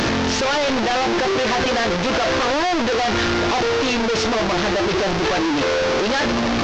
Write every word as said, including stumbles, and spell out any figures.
Selain dalam keprihatinan, juga penuh dengan optimisme menghadapi kehidupan ini. Ingat,